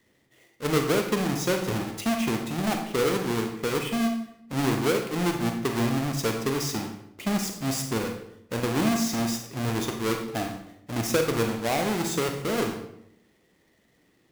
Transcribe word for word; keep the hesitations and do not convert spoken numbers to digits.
In a welcoming setting, teacher, do you not care we are perishing? We awoke in the group, the wind, and said to the sea, Peace, be still. And the wind ceased, and there was a great calm. And he said to them, Why are you so afraid?